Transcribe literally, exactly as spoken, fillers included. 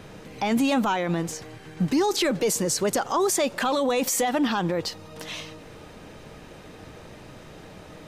and the environment. Build your business with the OSE ColorWave seven hundred.